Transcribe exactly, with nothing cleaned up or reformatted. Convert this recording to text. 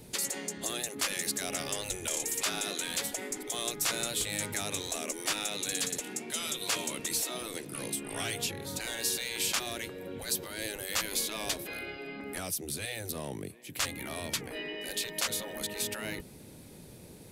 Hundred packs, got her on the no-fly list. Small town, she ain't got a lot of mileage. Good Lord, these southern girls righteous. Tennessee shorty, whisper in her ear softly. Got some Zans on me, she can't get off me. Then she took some whiskey straight.